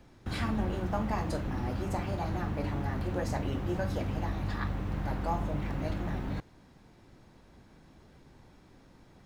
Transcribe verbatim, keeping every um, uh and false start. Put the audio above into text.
ถ้าน้องอิงต้องการจดหมายที่จะให้แนะนำไปทำงานที่บริษัทอื่นพี่ก็เขียนให้ได้ค่ะแต่ก็คงทำได้เท่านั้น